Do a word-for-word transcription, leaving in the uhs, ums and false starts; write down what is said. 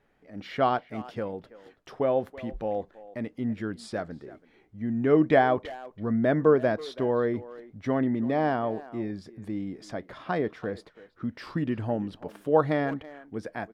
and shot and killed twelve people and injured seventy. You no doubt remember that story. Joining me now is the psychiatrist who treated Holmes beforehand, was at